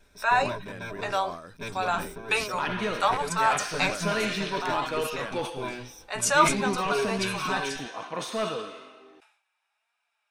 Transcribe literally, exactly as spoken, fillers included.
Vijf en dan voilà, bingo. Dan wordt water echt celý život mákal pro kopu. En hetzelfde geldt ook een beetje voor hout.